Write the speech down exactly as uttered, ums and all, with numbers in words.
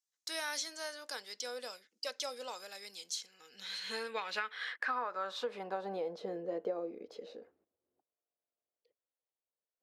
对啊，现在就感觉钓鱼佬钓钓鱼佬越来越年轻了。网上看好多视频都是年轻人在钓鱼，其实。